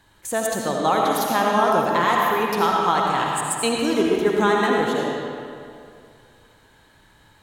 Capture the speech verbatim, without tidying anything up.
Access to the largest catalog of ad-free top podcasts included with your Prime membership.